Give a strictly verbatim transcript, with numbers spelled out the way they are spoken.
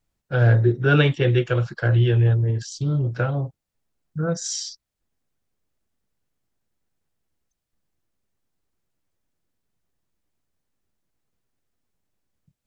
é, d- dando a entender que ela ficaria, né, meio assim e tal. Mas,